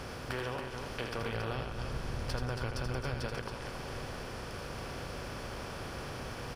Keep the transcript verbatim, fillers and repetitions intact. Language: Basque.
Gero, etorri ala, txandaka txandaka jateko.